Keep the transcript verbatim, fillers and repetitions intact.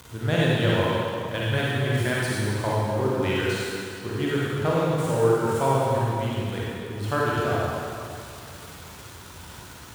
The men in yellow, and men whom he fancied were called world leaders, were either propelling him forward or following him obediently. It was hard to tell.